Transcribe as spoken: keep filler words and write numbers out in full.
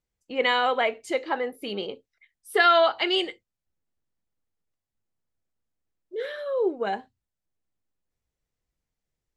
you know, like to come and see me. So, I mean, no.